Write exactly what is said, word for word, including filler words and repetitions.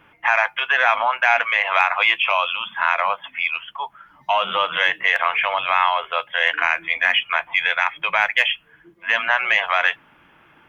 تردد روان در محورهای چالوس، هراس، فیروزکوه، آزادراه تهران شمال و آزادراه قزوین، دشت مسیر رفت و برگشت، ضمناً محور